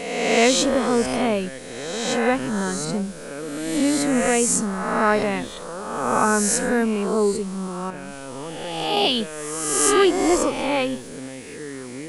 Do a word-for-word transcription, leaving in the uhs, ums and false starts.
Ere she beheld Kay, she recognized him, knew to embrace him and cried out, her arms firmly holding him awhile. Kay! Sweet little Kay!